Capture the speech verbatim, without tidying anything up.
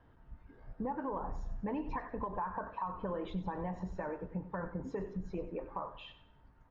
Nevertheless, many technical backup calculations are necessary to confirm consistency of the approach.